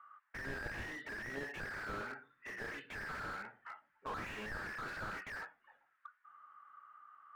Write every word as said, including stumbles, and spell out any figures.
C'est la fille de Lynette Jackson et David Jackson, originaire du Costa Rica.